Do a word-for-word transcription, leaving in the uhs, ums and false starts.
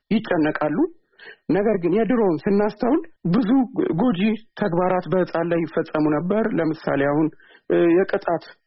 ይጨነቃሉ ነገር ግን የድሮውን ስናስተውል ብዙ ጎጂ ተግባራት በሕፃን ላይ ይፈጸሙ ነበር ለምሳሌ አሁን የቅጣት